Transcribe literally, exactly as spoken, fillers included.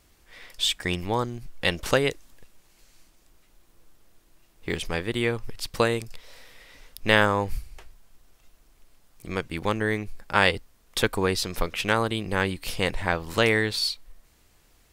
screen one and play it. Here's my video, it's playing. Now, you might be wondering, I took away some functionality. Now you can't have layers